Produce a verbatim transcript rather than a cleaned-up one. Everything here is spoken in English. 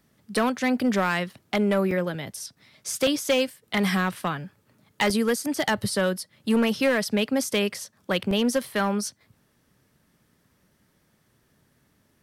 Don't drink and drive, and know your limits. Stay safe and have fun. As you listen to episodes, you may hear us make mistakes like names of films,